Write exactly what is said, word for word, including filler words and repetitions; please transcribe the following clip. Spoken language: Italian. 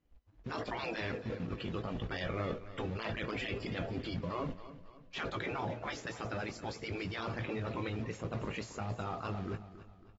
D'altronde, lo chiedo tanto per... tu non hai preconcetti di alcun tipo, no? Certo che no, questa è stata la risposta immediata che nella tua mente è stata processata all'aula.